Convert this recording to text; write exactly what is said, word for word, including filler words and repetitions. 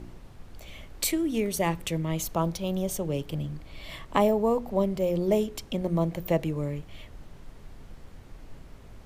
Two years after my spontaneous awakening, I awoke one day late in the month of February